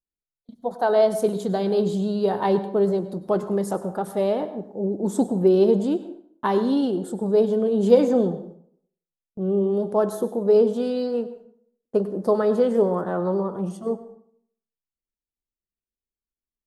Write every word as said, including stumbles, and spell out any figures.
Fortalece, ele te dá energia. Aí, tu, por exemplo, tu pode começar com café, o, o suco verde. Aí, o suco verde no, em jejum. Não pode suco verde, tem que tomar em jejum. Ela não- a gente não